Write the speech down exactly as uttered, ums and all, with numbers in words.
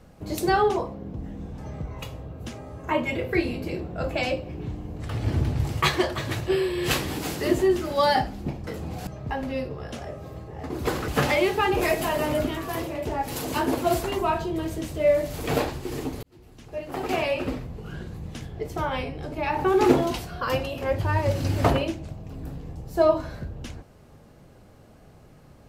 Just know I did it for YouTube, okay? This is what I'm doing with my life. I need to find a hair tag, guys. I can't find a hair tag. I'm supposed to be watching my sister, but it's okay. It's fine. Okay, I found a little tiny hair tie, as you can see. So